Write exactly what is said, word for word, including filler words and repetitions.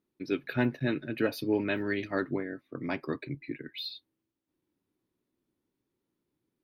of content addressable memory hardware for microcomputers.